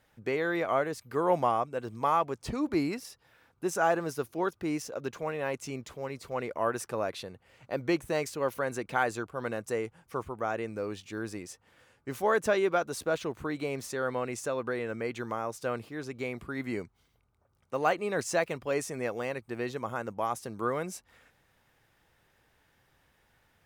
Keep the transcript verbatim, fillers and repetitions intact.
Bay Area artist Girl Mob. That is Mob with two B's. This item is the fourth piece of the twenty nineteen twenty twenty Artist Collection. And big thanks to our friends at Kaiser Permanente for providing those jerseys. Before I tell you about the special pregame ceremony celebrating a major milestone, here's a game preview. The Lightning are second place in the Atlantic Division behind the Boston Bruins.